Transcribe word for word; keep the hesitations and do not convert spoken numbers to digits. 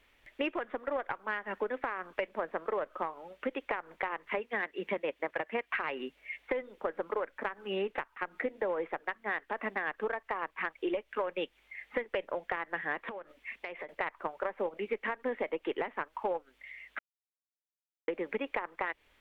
มีผลสำรวจออกมาค่ะคุณผู้ฟังเป็นผลสำรวจของพฤติกรรมการใช้งานอินเทอร์เน็ตในประเทศไทยซึ่งผลสำรวจครั้งนี้จัดทำขึ้นโดยสำนักงานพัฒนาธุรการทางอิเล็กทรอนิกส์ซึ่งเป็นองค์การมหาชนในสังกัดของกระทรวงดิจิทัลเพื่อเศรษฐกิจและสังคมไปถึงพฤติกรรมการ